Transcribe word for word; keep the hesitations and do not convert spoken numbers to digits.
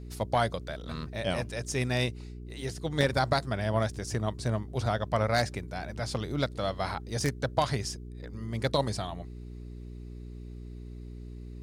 paikotellen. Mm, et, et, et siinä ei, ja kun mietitään Batmania monesti, että siinä on, siinä on usein aika paljon räiskintää, niin tässä oli yllättävän vähän. Ja sitten pahis, minkä Tomi sanoi mun.